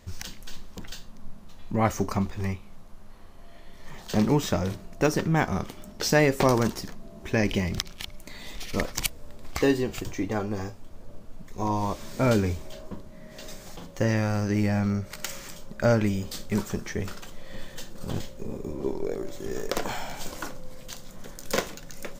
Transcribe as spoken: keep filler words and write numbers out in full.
rifle company. And also, does it matter? Say if I went to play a game, like those infantry down there are early. They are the um, early infantry. Uh, where is it?